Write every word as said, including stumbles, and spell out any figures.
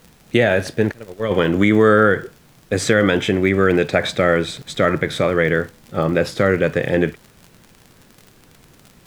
Yeah, it's been kind of a whirlwind. We were, as Sarah mentioned, we were in the Techstars Startup Accelerator um, that started at the end of